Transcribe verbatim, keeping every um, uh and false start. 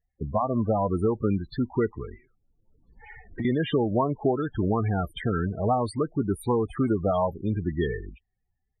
The bottom valve is opened too quickly. The initial one-quarter to one-half turn allows liquid to flow through the valve into the gauge.